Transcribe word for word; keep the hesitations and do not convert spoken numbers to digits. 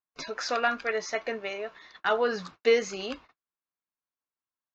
took so long for the second video. I was busy